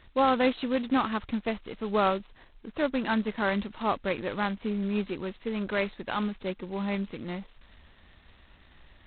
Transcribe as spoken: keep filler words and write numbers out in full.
While, though she would not have confessed it for worlds, the throbbing undercurrent of heartbreak that ran through the music was filling Grace with unmistakable homesickness.